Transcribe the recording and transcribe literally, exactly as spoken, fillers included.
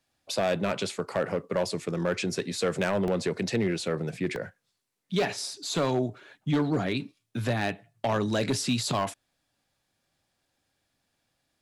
side, not just for CartHook, but also for the merchants that you serve now and the ones you'll continue to serve in the future? Yes. So you're right that our legacy software